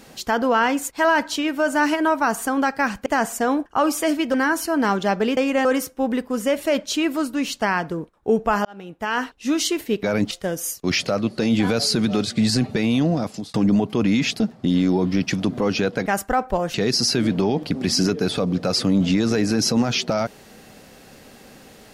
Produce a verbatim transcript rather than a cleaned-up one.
estaduais relativas à renovação da carteiração aos servidores nacional de habilitadores públicos efetivos do Estado. O parlamentar justifica garantias. O Estado tem diversos servidores que desempenham a função de motorista e o objetivo do projeto é que as propostas que é esse servidor que precisa ter sua habilitação em dias, a isenção nas taxas.